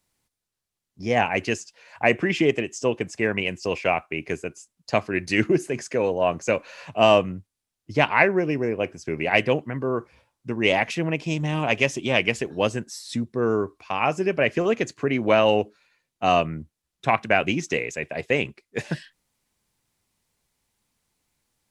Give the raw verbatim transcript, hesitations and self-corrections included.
Yeah, I just, I appreciate that it still can scare me and still shock me, because that's tougher to do as things go along. So, um, yeah, I really, really like this movie. I don't remember the reaction when it came out. I guess, it, yeah, I guess it wasn't super positive, but I feel like it's pretty well um, talked about these days, I, I think.